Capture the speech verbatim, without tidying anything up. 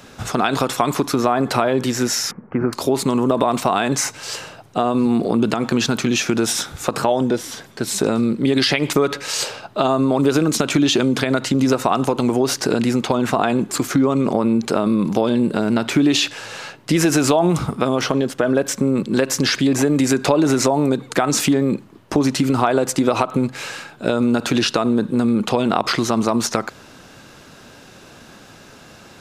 von Eintracht Frankfurt zu sein, Teil dieses, dieses großen und wunderbaren Vereins. Ähm, und bedanke mich natürlich für das Vertrauen, das, das ähm, mir geschenkt wird. Ähm, und wir sind uns natürlich im Trainerteam dieser Verantwortung bewusst, äh, diesen tollen Verein zu führen und ähm, wollen äh, natürlich diese Saison, wenn wir schon jetzt beim letzten, letzten Spiel sind, diese tolle Saison mit ganz vielen positiven Highlights, die wir hatten, ähm, natürlich dann mit einem tollen Abschluss am Samstag